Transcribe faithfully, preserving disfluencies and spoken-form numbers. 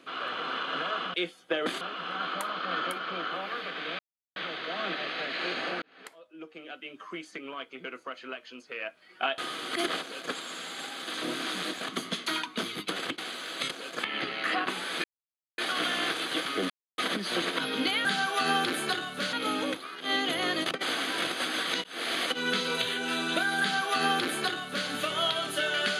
If there is looking at the increasing likelihood of fresh elections here. Uh,